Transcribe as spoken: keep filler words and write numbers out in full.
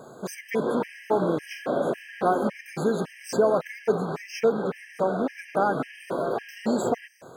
como tá? E às vezes ela acaba de deixando de dar um bocado. Isso